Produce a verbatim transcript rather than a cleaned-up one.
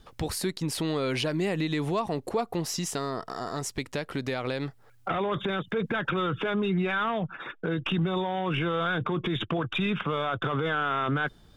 Pour ceux qui ne sont jamais allés les voir, en quoi consiste un, un, un spectacle des Harlem ? Alors, c'est un spectacle familial euh, qui mélange un côté sportif euh, à travers un match